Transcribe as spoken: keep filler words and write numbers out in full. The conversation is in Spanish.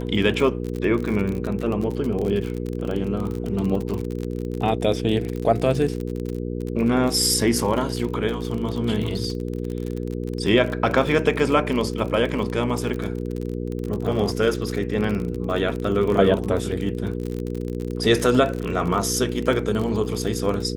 Y de hecho, te digo que me encanta la moto y me voy a ir para allá en la, en la moto. Ah, te vas a ir. ¿Cuánto haces? Unas seis horas, yo creo, son más o menos. Sí, acá fíjate que es la que nos, la playa que nos queda más cerca. No como Ajá. ustedes, pues que ahí tienen Vallarta, luego Vallarta, la más sí. cerquita. Sí, esta es la, la más cerquita que tenemos nosotros, seis horas.